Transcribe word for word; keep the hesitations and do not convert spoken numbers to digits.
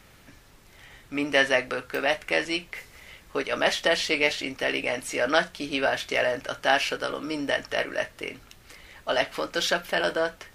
Mindezekből következik, hogy a mesterséges intelligencia nagy kihívást jelent a társadalom minden területén. A legfontosabb feladat,